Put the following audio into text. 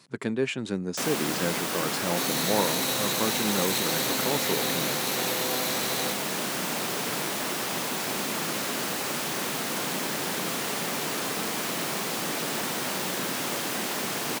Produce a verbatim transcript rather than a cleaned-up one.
The conditions in the cities as regards health and moral are approaching those of agricultural communities.